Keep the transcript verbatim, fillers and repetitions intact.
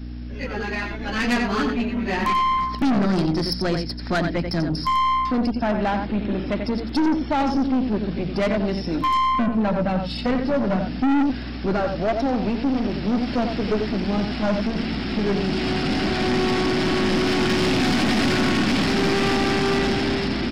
Three million displaced flood victims. twenty-five lakh people affected. two thousand people could be dead or missing. People are without shelter, without food, without water, waiting on the rooftops of their submerged houses to release.